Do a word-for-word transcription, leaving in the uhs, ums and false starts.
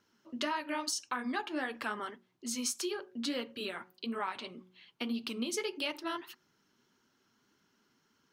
Diagrams are not very common, they still do appear in writing, and you can easily get one